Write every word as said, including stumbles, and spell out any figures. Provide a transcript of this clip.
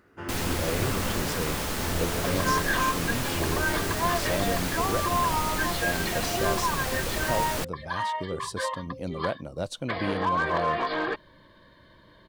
which is a advanced machine to examine the retina and assess health of the vascular system in the retina. That's going to be in one of our